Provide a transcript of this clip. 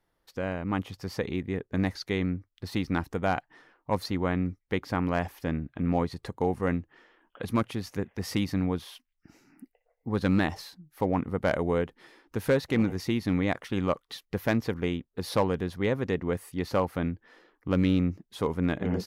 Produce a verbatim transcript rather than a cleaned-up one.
uh, Manchester City the, the next game, the season after that, obviously when Big Sam left and, and Moyes took over, and as much as the, the season was was a mess, for want of a better word, the first game of the season we actually looked defensively as solid as we ever did, with yourself and Lamine sort of in the, in the